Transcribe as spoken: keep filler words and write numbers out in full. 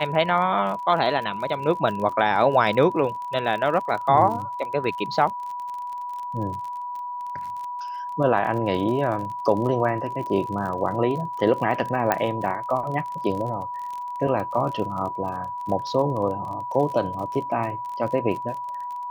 em thấy nó có thể là nằm ở trong nước mình hoặc là ở ngoài nước luôn, nên là nó rất là khó ừ. trong cái việc kiểm soát. Ừ. Với lại anh nghĩ uh, cũng liên quan tới cái chuyện mà quản lý đó. Thì lúc nãy thật ra là em đã có nhắc cái chuyện đó rồi. Tức là có trường hợp là một số người họ cố tình họ tiếp tay cho cái việc đó.